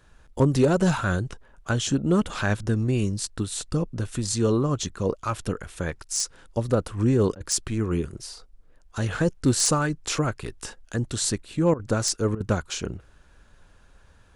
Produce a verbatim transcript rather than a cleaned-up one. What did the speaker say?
On the other hand, I should not have the means to stop the physiological after effects of that real experience. I had to sidetrack it and to secure thus a reduction.